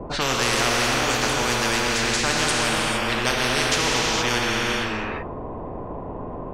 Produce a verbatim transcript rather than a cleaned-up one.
caso de Aurelio, este joven de veintiséis años, bueno, el daño de hecho ocurrió en